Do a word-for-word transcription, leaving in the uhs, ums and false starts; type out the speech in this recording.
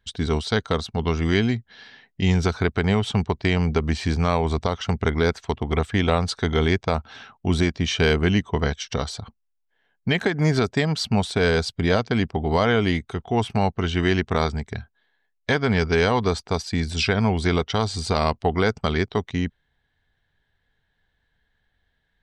za vse, kar smo doživeli, in zahrepenel sem potem, da bi si znal za takšen pregled fotografij lanskega leta vzeti še veliko več časa. Nekaj dni zatem smo se s prijatelji pogovarjali, kako smo preživeli praznike. Eden je dejal, da sta si z ženo vzela čas za pogled na leto, ki